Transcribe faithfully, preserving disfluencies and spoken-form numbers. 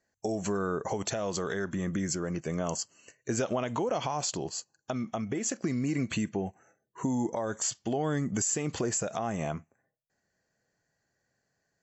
over hotels or Airbnbs or anything else is that when I go to hostels, I'm, I'm basically meeting people who are exploring the same place that I am.